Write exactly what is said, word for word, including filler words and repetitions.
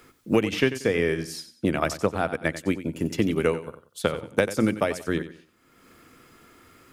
What he should say is, you know, I still have it next week and continue it over. So that's some advice for you.